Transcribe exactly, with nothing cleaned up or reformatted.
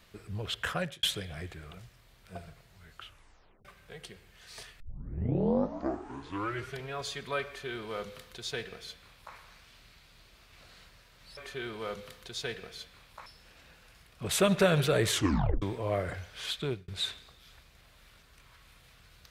the most conscious thing I do. Uh, works. Thank you. Is there anything else you'd like to uh, to say to us? To uh, to say to us? Well, sometimes I say to our students,